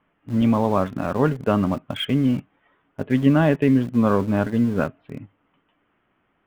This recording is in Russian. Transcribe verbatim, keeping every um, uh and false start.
Немаловажная роль в данном отношении отведена этой международной организации.